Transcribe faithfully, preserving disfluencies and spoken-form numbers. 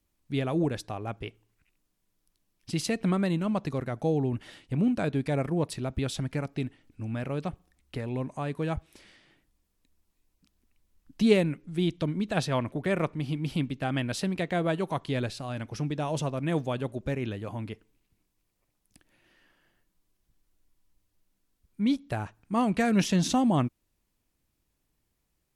vielä uudestaan läpi. Siis se, että mä menin ammattikorkeakouluun ja mun täytyy käydä ruotsi läpi, jossa me kerrottiin numeroita, kellonaikoja, tien viitto, mitä se on, kun kerrot mihin, mihin pitää mennä, se mikä käydään joka kielessä aina, kun sun pitää osata neuvoa joku perille johonkin. Mitä? Mä oon käynyt sen saman